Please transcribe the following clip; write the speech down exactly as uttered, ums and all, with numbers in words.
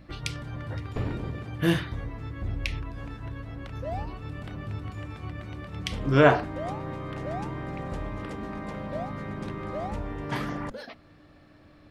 Blech.